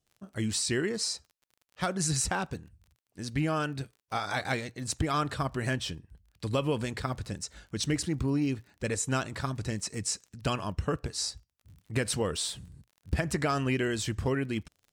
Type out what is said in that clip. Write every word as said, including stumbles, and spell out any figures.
Are you serious? How does this happen? It's beyond, uh, I, I, it's beyond comprehension. The level of incompetence, which makes me believe that it's not incompetence, it's done on purpose. It gets worse. Pentagon leaders reportedly